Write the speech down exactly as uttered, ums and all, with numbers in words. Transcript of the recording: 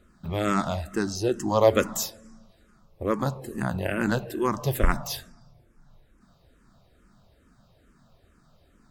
ما اهتزت وربت، ربت يعني علت وارتفعت.